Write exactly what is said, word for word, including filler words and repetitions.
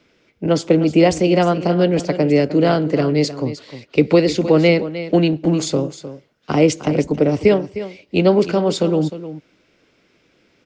nos permitirá seguir avanzando en nuestra candidatura ante la UNESCO, que puede suponer un impulso a esta recuperación, y no buscamos solo un